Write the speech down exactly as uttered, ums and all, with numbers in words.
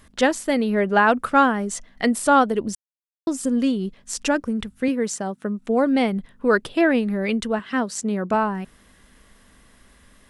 Just then he heard loud cries and saw that it was Zali struggling to free herself from four men who were carrying her into a house nearby.